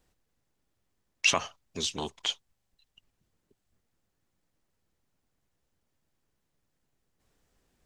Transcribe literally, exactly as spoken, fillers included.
صح، مظبوط.